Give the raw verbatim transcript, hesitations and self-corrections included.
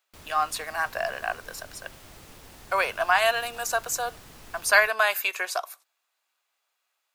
Yawns you're gonna have to edit out of this episode. Or wait, am I editing this episode? I'm sorry to my future self.